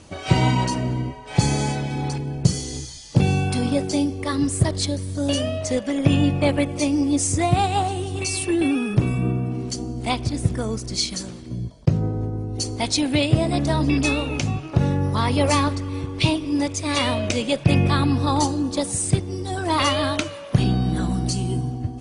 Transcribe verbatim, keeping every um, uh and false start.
Do you think I'm such a fool to believe everything you say is true? That just goes to show that you really don't know. While you're out painting the town, do you think I'm home just sitting around?